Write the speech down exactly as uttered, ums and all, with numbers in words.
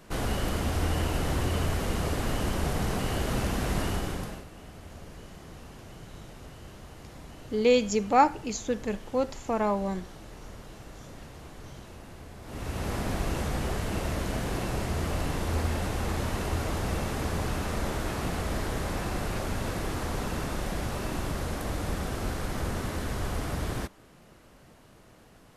леди баг и супер кот фараон.